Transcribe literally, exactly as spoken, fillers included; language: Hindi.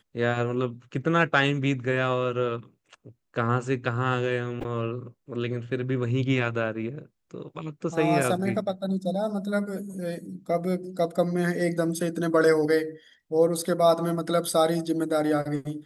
यार मतलब कितना टाइम बीत गया और कहाँ से कहाँ आ गए हम, और लेकिन फिर भी वहीं की याद आ रही है। तो बात तो सही हाँ, है समय आपकी। का पता नहीं चला मतलब ए, कब कब कब में एकदम से इतने बड़े हो गए और उसके बाद में मतलब सारी जिम्मेदारी आ गई।